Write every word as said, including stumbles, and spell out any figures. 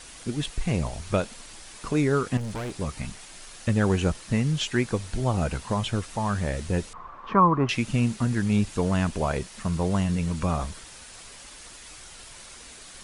It was pale, but clear and bright-looking, and there was a thin streak of blood across her forehead that showed as she came underneath the lamplight from the landing above.